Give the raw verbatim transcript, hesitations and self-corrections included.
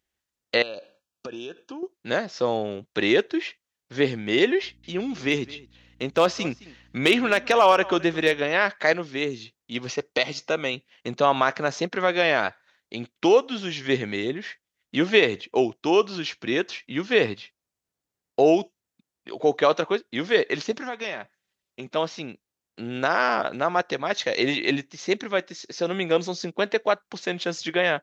É preto, né? São pretos, vermelhos e um verde. Então, assim, mesmo naquela hora que eu deveria ganhar, cai no verde. E você perde também. Então a máquina sempre vai ganhar em todos os vermelhos e o verde. Ou todos os pretos e o verde. Ou qualquer outra coisa e o verde. Ele sempre vai ganhar. Então, assim, na, na matemática, ele, ele sempre vai ter, se eu não me engano, são cinquenta e quatro por cento de chance de ganhar.